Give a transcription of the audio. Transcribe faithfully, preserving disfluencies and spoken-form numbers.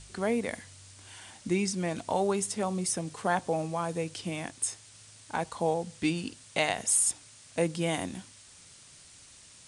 greater. These men always tell me some crap on why they can't. I call B S. Again,